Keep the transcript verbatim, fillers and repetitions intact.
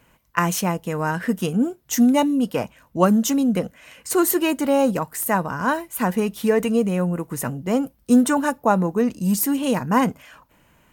아시아계와 흑인, 중남미계, 원주민 등 소수계들의 역사와 사회 기여 등의 내용으로 구성된 인종학 과목을 이수해야만